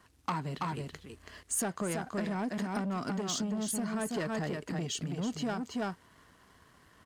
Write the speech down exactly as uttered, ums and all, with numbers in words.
Avervik. Szakolja rát, ano dešinja se hatja taj beš minutja,